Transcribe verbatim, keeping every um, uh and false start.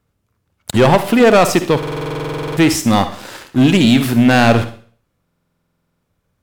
Jag har flera situationer i kristna liv när